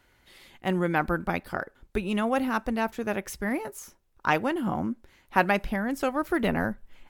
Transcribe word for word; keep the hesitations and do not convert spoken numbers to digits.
and remembered my cart. But you know what happened after that experience? I went home, had my parents over for dinner,